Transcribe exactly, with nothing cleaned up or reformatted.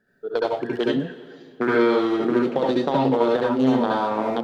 d'avoir pu le tenir. Le, le trois décembre dernier, on a, on a